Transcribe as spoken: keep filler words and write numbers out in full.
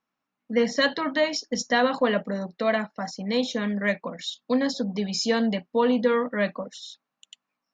The Saturdays está bajo la productora Fascination Records, una subdivisión de Polydor Records.